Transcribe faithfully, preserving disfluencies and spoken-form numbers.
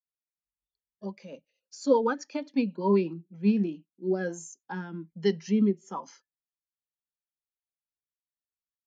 Okay. So what kept me going really was um, the dream itself.